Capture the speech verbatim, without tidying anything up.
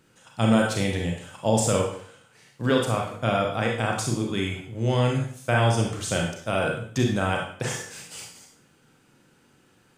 I'm not changing it. Also, real talk, uh, I absolutely one thousand percent uh, did not